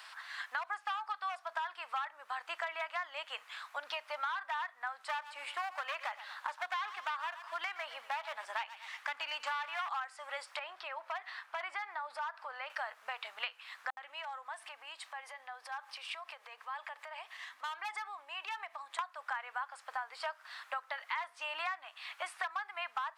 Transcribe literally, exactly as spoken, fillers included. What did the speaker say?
नवप्रस्ताओं को तो अस्पताल के वार्ड में भर्ती कर लिया गया, लेकिन उनके तीमारदार नवजात शिशुओं को लेकर अस्पताल के बाहर खुले में ही बैठे नजर आए। कंटीली झाड़ियों और सीवरेज टैंक के ऊपर परिजन नवजात को लेकर बैठे मिले। गर्मी और उमस के बीच परिजन नवजात शिशुओं की देखभाल करते रहे। मामला जब वो मीडिया में पहुंचा तो कार्यवाहक अस्पताल अधीक्षक डॉक्टर एस जेलिया ने इस संबंध में बात